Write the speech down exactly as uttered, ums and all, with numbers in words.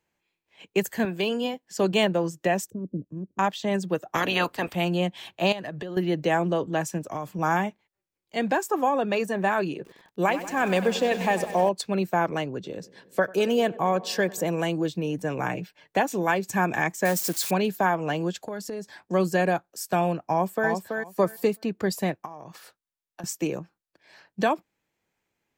It's convenient. So again, those desktop options with audio companion and ability to download lessons offline. And best of all, amazing value. Lifetime membership has all twenty-five languages for any and all trips and language needs in life. That's lifetime access to twenty-five language courses Rosetta Stone offers for fifty percent off. A steal. Don't